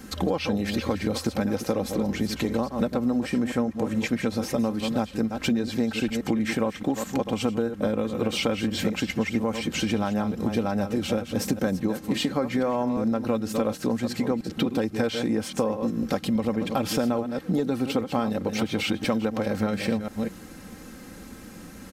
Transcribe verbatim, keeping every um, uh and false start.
zgłoszeń, jeśli chodzi o stypendia starosty łomżyńskiego. Na pewno musimy się, powinniśmy się zastanowić nad tym, czy nie zwiększyć puli środków po to, żeby rozszerzyć, zwiększyć możliwości przydzielania, udzielania tychże stypendiów. Jeśli chodzi o nagrody starosty łomżyńskiego, tutaj też jest to taki, można powiedzieć, arsenał nie do wyczerpania, bo przecież ciągle pojawiają się